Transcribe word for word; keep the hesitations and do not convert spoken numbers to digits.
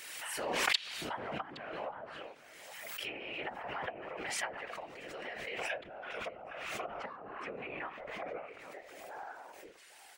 So, quando mandano che mandano un messaggio compito di avere più o meno